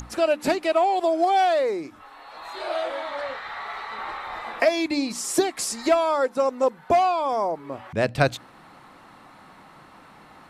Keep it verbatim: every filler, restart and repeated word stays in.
It's going to take it all the way. eighty-six yards on the bomb. That touch.